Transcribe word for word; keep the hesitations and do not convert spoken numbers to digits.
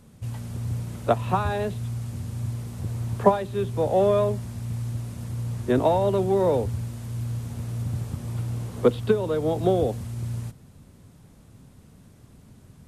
the highest prices for oil in all the world. But still they want more.